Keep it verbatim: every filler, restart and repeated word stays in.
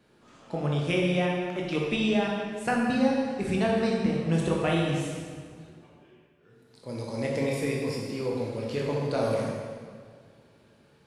como Nigeria, Etiopía, Zambia y finalmente nuestro país. Cuando conecten ese dispositivo con cualquier computadora,